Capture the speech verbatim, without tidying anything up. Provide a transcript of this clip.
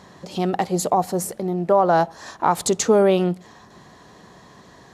him at his office in Ndola after touring